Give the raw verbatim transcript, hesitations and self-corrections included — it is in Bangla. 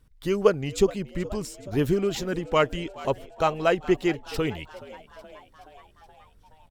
কেউ বা নিছকই পিপলস রেভলিউশনারি পার্টি অব কাংলাইপেকের সৈনিক